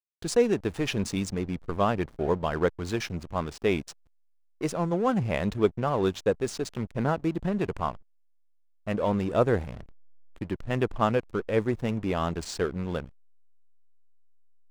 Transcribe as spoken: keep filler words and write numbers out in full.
To say that deficiencies may be provided for by requisitions upon the states is on the one hand to acknowledge that this system cannot be depended upon, and on the other hand to depend upon it for everything beyond a certain limit.